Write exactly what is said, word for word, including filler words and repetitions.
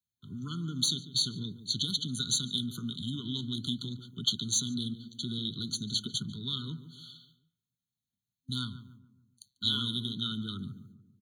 random several suggestions that are sent in from you lovely people, which you can send in to the links in the description below. Now, are you ready to get going, Jordan?